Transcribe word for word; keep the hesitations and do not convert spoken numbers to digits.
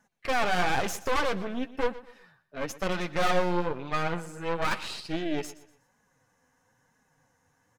Cara, a história é bonita, a história é legal, mas eu achei esse